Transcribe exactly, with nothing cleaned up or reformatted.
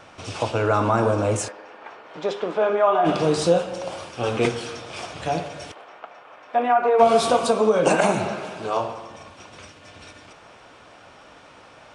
Pop it around my way, mate. Just confirm your name, please, sir. Ryan Gibbs. Okay. Any idea why we stopped to have a word? No.